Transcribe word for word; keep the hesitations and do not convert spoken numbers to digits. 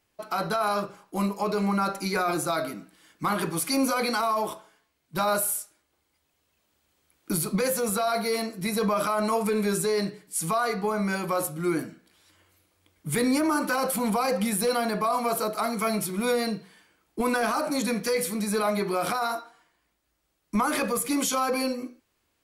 Adar und oder Monat Iyar sagen. Manche Poskim sagen auch, dass besser sagen, diese Bracha nur wenn wir sehen, zwei Bäume was blühen. Wenn jemand hat von weit gesehen, eine Baum, was hat angefangen zu blühen, und er hat nicht den Text von dieser langen Bracha, manche Poskim schreiben,